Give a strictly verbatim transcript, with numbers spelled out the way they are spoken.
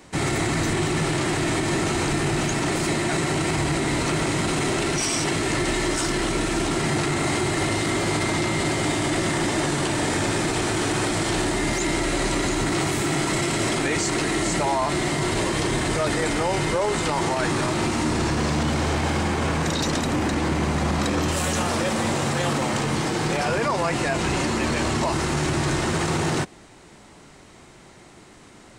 Basically, stop. Goddamn, no road's not wide enough. Yeah, they don't like that many. Fuck.